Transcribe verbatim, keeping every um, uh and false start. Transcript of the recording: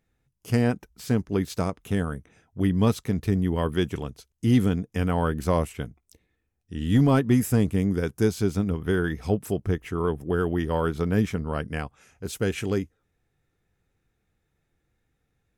can't simply stop caring. We must continue our vigilance, even in our exhaustion. You might be thinking that this isn't a very hopeful picture of where we are as a nation right now, especially